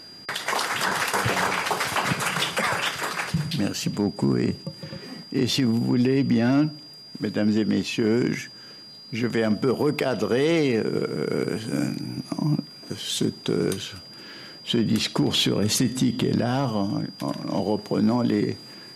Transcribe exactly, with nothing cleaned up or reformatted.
Merci beaucoup. Et, et si vous voulez bien, mesdames et messieurs, je, je vais un peu recadrer euh, cette, ce discours sur l'esthétique et l'art en, en reprenant les,